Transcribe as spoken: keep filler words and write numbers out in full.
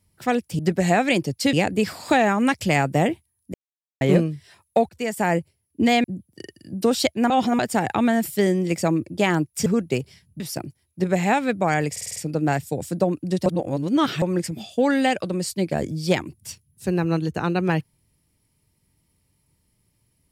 kvalitet. Du behöver inte tyga. Det är sköna kläder. Det är ju. Mm. Och det är så här, nej, då när man har så här, ja, men en fin liksom Gant hoodie, tusen. Du behöver bara liksom de där få, för de, du tar, de, de liksom håller och de är snygga jämt. För att nämna lite andra märken.